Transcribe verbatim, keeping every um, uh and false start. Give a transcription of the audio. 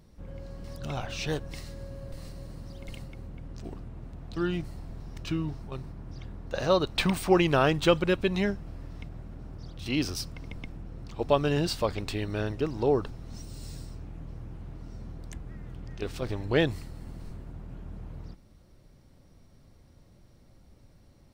Ah, shit. Four, three, two, one. The hell, the two forty-nine jumping up in here? Jesus. Hope I'm in his fucking team, man. Good lord. Get a fucking win.